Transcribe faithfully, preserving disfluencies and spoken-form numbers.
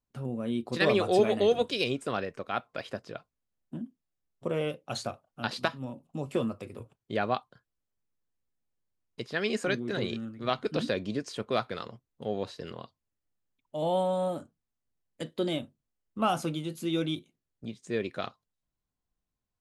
た方がいいことは間違いない。ちなみに応募、応募期限いつまでとかあった？日立は。んこれ、明日。明日もう、もう今日になったけど。やば。え、ちなみにそれって何？枠としては技術職枠なの？応募してんのは。あー、えっとね、まあ、そう、技術より。技術よりか。